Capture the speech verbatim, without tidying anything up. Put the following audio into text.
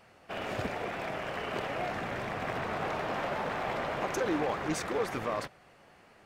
I'll tell you what, he scores the vast